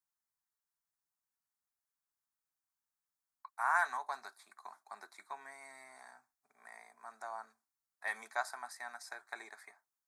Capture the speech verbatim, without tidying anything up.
Ah, no, cuando chico. Cuando chico me, me mandaban. En mi casa me hacían hacer caligrafía.